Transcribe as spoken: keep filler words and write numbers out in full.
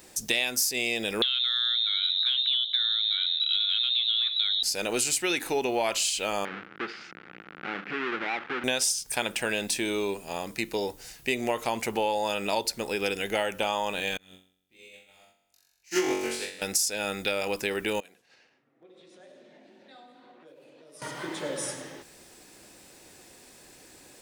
dancing and and it was just really cool to watch um, this uh, period of awkwardness kind of turn into um, people being more comfortable and ultimately letting their guard down and being uh, true with their statements and uh, what they were doing. What did you say? No. Good. That's a good choice.